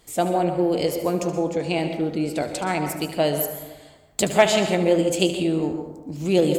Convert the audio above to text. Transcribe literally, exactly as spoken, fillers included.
someone who is going to hold your hand through these dark times, because depression can really take you really